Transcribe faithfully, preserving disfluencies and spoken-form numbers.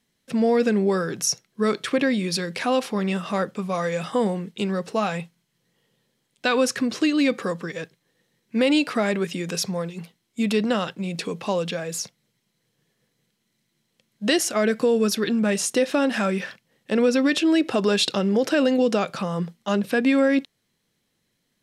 More than words, wrote Twitter user California Heart Bavaria Home in reply. That was completely appropriate. Many cried with you this morning. You did not need to apologize. This article was written by Stefan Hauch and was originally published on multilingual dot com on February